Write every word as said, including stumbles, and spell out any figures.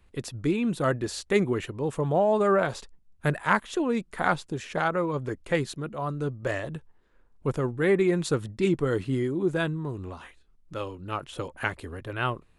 Its beams are distinguishable from all the rest, and actually cast the shadow of the casement on the bed, with a radiance of deeper hue than moonlight, though not so accurate an outline.